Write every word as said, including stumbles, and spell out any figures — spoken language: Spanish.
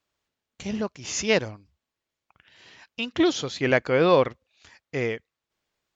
¿Qué es lo que hicieron? Incluso si el acreedor eh,